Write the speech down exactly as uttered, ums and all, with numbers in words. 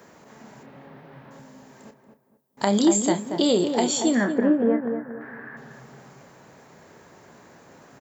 алиса эй афина привет